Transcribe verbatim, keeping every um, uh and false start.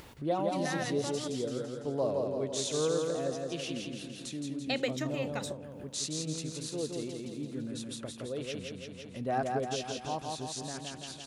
Realities exist here below, which serve as issues to the unknown, which seem to facilitate the eagerness of speculation, and at which hypothesis snatches.